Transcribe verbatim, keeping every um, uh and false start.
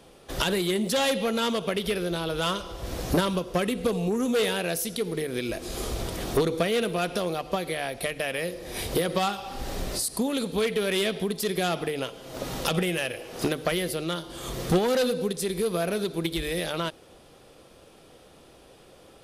அதை என்ஜாய் பண்ணாமல் படிக்கிறதுனால தான் நாம் படிப்பை முழுமையாக ரசிக்க முடியறதில்லை. ஒரு பையனை பார்த்து அவங்க அப்பா கே கேட்டார் ஏப்பா ஸ்கூலுக்கு போயிட்டு வரைய பிடிச்சிருக்கா அப்படின்னா அப்படின்னாரு. இந்த பையன் சொன்னால் போகிறது பிடிச்சிருக்கு, வர்றது பிடிக்குது, ஆனால்